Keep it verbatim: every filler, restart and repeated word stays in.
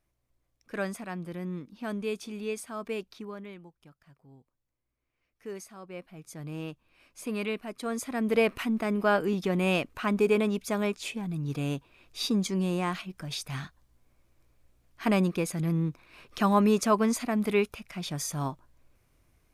그런 사람들은 현대 진리의 사업의 기원을 목격하고 그 사업의 발전에 생애를 바쳐온 사람들의 판단과 의견에 반대되는 입장을 취하는 일에 신중해야 할 것이다. 하나님께서는 경험이 적은 사람들을 택하셔서